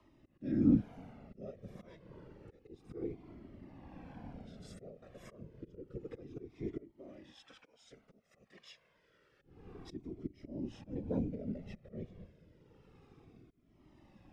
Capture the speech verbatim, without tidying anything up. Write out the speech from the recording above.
Um, like the fact it's very, it's just felt at the front, there's no complicated hue wise, it's just got a simple frontage, simple controls, and it won't be a metric.